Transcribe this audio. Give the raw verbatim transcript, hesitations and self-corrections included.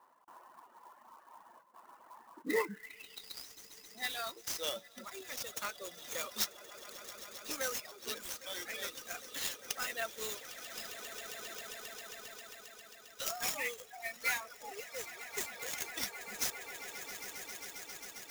Hello. What's up? Why you got your taco meat out? You really pineapple.